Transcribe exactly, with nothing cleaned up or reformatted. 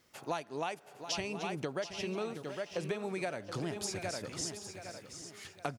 like life-changing direction move has been when we got a glimpse of his face. A